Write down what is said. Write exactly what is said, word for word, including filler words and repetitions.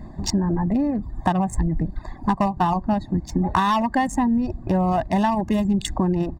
అన్నది తర్వాత సంగతి. నాకు ఒక అవకాశం వచ్చింది. ఆ అవకాశాన్ని ఎలా ఉపయోగించుకొని